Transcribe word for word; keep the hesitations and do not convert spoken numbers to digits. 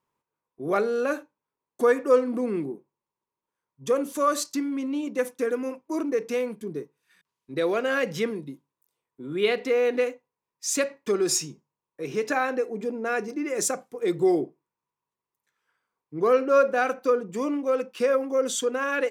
walla koyɗol ndungu. John Foss timmini deftere mum ɓurde tengtude nde wona jimɗi wi'etende Septolosi e hitande ujunnaji ɗiɗi e sappo e goo. Ngol ɗo dartol jungol kewngol sunare